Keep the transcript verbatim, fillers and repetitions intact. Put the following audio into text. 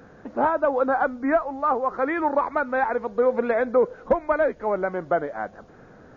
هذا وانا انبياء الله وخليل الرحمن ما يعرف الضيوف اللي عنده هم ملائكة ولا من بني ادم.